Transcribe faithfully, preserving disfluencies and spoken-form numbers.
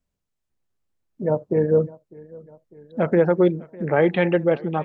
या फिर या फिर ऐसा कोई राइट हैंडेड बैट्समैन